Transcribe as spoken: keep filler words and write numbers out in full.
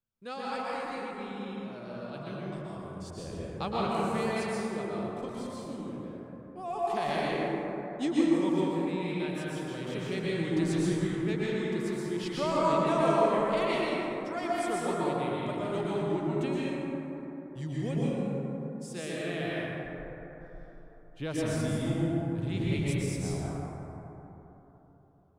No, I think we need uh, a new one instead. I want to fancy about cook some food. Well, okay. You would look at me in that situation. Maybe we disagree. Maybe we disagree strongly. No, you're idiot. Drapes are what we need. But you know what you wouldn't do? You wouldn't say, Jesse, that he hates sour.